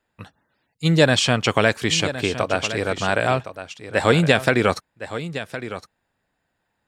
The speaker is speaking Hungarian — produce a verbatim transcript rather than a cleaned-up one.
Ingyenesen csak a legfrissebb két adást éred már el, de ha ingyen felirat, de ha ingyen felirat